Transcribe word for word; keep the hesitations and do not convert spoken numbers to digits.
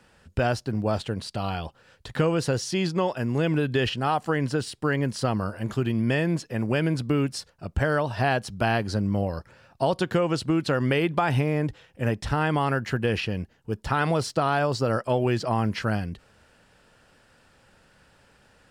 best in Western style. Tecovas has seasonal and limited edition offerings this spring and summer, including men's and women's boots, apparel, hats, bags, and more. All Tecovas boots are made by hand in a time-honored tradition with timeless styles that are always on trend.